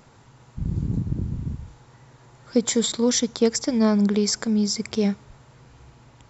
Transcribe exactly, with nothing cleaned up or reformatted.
хочу слушать тексты на английском языке